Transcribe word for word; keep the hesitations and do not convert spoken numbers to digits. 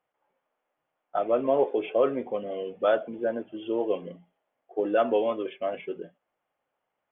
اول ما رو خوشحال میکنه و بعد میزنه تو ذوقمون. کلا با ما دشمن شده.